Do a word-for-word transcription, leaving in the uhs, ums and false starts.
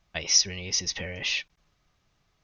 Ice renews his parish.